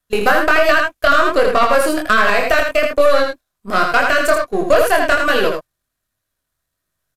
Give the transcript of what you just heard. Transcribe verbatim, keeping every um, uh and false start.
तालिबान बायलांक काम करपा पासून आडायतात तें पळोवन म्हाका तांचो खूबच संताप मारलो.